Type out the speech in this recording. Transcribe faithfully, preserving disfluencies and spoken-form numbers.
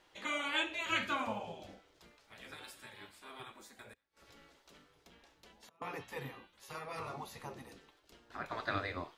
En directo. Ayuda al estéreo, salva la música en directo. Salva el estéreo, salva la música en directo. A ver cómo te lo digo.